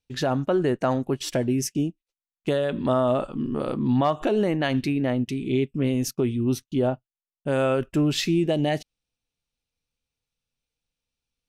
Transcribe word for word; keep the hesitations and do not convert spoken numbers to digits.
example देता हूँ कुछ स्टडीज़ की कि मर्कल ने नाइनटीन नाइंटी एट में इसको यूज़ किया टू सी द नेचुरल